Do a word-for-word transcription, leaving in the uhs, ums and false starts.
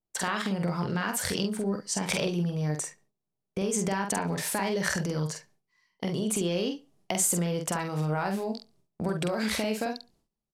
Vertragingen door handmatige invoer zijn geëlimineerd. Deze data wordt veilig gedeeld. Een E T A, Estimated Time of Arrival, wordt doorgegeven